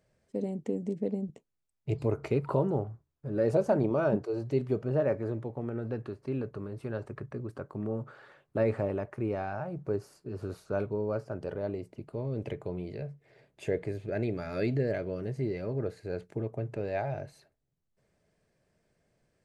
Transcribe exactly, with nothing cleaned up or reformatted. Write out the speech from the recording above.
Diferente, es diferente. ¿Y por qué? ¿Cómo? La- Esa es animada, entonces di- yo pensaría que es un poco menos de tu estilo. Tú mencionaste que te gusta como la hija de la criada y pues eso es algo bastante realístico, entre comillas. Shrek es animado y de dragones y de ogros, eso es puro cuento de hadas.